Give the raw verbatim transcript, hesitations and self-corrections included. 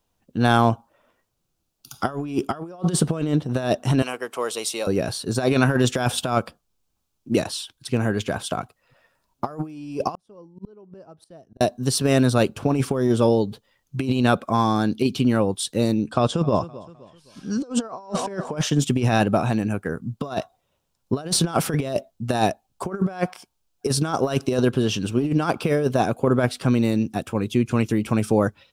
Now, are we are we all disappointed that Hendon Hooker tore his A C L? Yes. Is that going to hurt his draft stock? Yes, it's going to hurt his draft stock. Are we also a little bit upset that this man is like twenty-four years old, beating up on eighteen-year-olds in college football? football? Those are all fair questions to be had about Hendon Hooker. But let us not forget that quarterback is not like the other positions. We do not care that a quarterback's coming in at twenty-two, twenty-three, twenty-four.